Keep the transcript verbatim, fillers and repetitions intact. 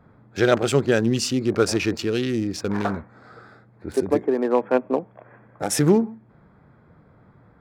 J'ai l'impression qu'il y a un huissier qui est passé chez Thierry et ça me mine. C'est moi qui avais mes enceintes, non? Ah, c'est vous?